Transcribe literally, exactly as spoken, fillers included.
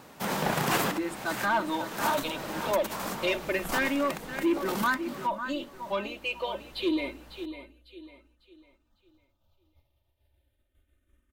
Destacado agricultor, empresario, diplomático y político chileno.